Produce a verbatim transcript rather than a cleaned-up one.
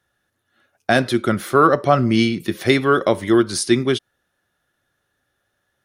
and to confer upon me the favour of your distinguished